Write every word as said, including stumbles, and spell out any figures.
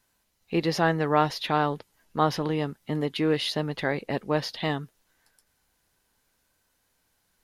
He designed the Rothschild Mausoleum in the Jewish Cemetery at West Ham.